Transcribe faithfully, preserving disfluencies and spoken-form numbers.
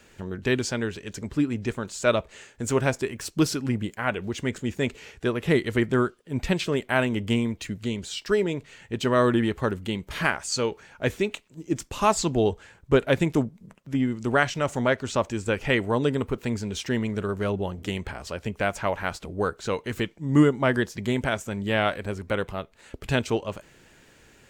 data centers, it's a completely different setup, and so it has to explicitly be added, which makes me think that, like, hey, if they're intentionally adding a game to game streaming, it should already be a part of Game Pass. So I think it's possible, but I think the the the rationale for Microsoft is that, hey, we're only going to put things into streaming that are available on Game Pass. I think that's how it has to work. So if it migrates to Game Pass, then yeah, it has a better pot- potential of